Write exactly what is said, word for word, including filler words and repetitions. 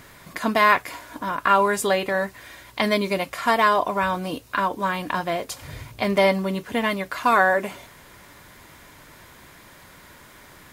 come back uh, hours later, and then you're going to cut out around the outline of it. And then when you put it on your card,